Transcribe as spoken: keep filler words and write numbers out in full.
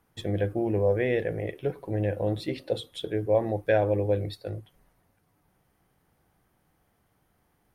Muuseumile kuuluva veeremi lõhkumine on sihtasutusele juba ammu peavalu valmistanud.